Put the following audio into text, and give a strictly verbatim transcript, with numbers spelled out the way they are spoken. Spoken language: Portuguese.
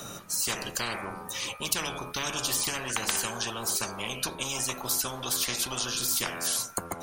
se aplicável, interlocutório de sinalização de lançamento em execução dos títulos judiciais.